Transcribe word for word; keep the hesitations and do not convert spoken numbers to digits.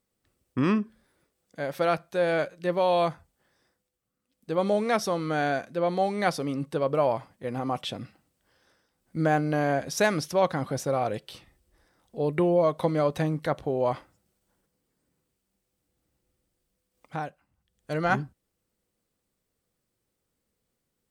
Mm. Eh, för att eh, det var det var många som eh, det var många som inte var bra i den här matchen. Men eh, sämst var kanske Cerárik. Och då kom jag att tänka på här. Är du med? Mm.